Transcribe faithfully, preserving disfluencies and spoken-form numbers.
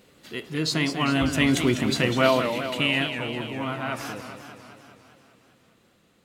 This ain't one of them things we can say, well, it can't, or we're going to have to